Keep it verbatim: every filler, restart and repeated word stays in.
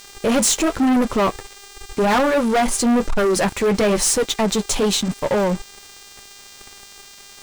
It had struck nine o'clock, the hour of rest and repose after a day of such agitation for all.